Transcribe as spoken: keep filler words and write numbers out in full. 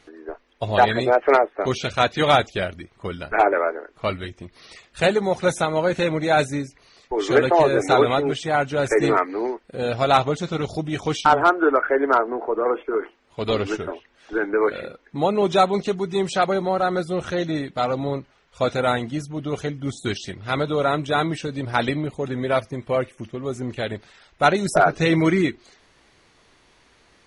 آها یعنی پشت خطی رو قطع کردی کلا؟ بله بله کال ویتینگ. خیلی مخلصم آقای تیموری عزیز، انشالله که سلامت باشی هر جا هستی. خیلی ممنون. حال احوال چطوره؟ خوبی؟ خوشی؟ الحمدلله خیلی ممنون، خدا رو شکر. خدا رو شکر. زنده باشید. ما نوجوان که بودیم شبای ماه رمضان خیلی برامون خاطر انگیز بود و خیلی دوست داشتیم. همه دور هم جمع می‌شدیم، حلیم می‌خوردیم، می‌رفتیم پارک، فوتبال بازی می‌کردیم. برای یوسف تیموری